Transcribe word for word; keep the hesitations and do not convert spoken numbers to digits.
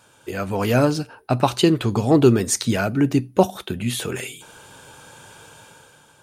Les Avoriaz appartiennent au grand domaine skiable des Portes du Soleil.